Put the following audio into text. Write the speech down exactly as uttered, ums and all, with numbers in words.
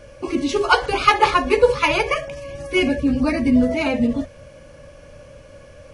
ممكن تشوف اكتر حد حبيته في حياتك سابك لمجرد انه تعب من كتر